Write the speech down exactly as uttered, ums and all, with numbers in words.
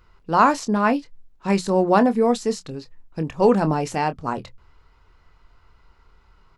Last night I saw one of your sisters and told her my sad plight.